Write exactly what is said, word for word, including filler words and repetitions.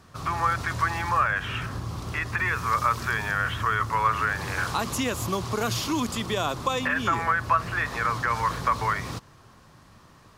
Думаю, ты понимаешь и трезво оцениваешь свое положение. Отец, ну прошу тебя, пойми. Это мой последний разговор с тобой.